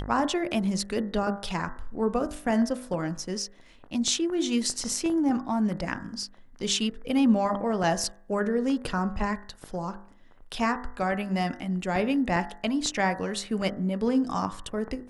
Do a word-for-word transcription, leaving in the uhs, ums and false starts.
Roger and his good dog Cap were both friends of Florence's, and she was used to seeing them on the downs, the sheep in a more or less orderly, compact flock, Cap guarding them and driving back any stragglers who went nibbling off toward the